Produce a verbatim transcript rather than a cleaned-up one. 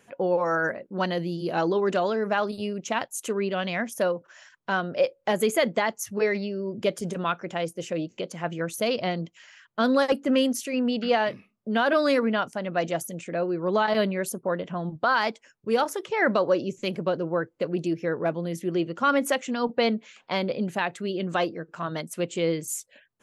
or one of the uh, lower dollar value chats to read on air. So um, it, as I said, that's where you get to democratize the show. You get to have your say. And unlike the mainstream media, not only are we not funded by Justin Trudeau, we rely on your support at home, but we also care about what you think about the work that we do here at Rebel News. We leave the comment section open. And in fact, we invite your comments, which is